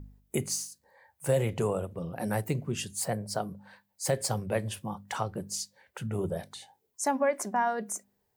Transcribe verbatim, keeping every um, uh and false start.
it's very doable. And I think we should send some, set some benchmark targets to do that. Some words about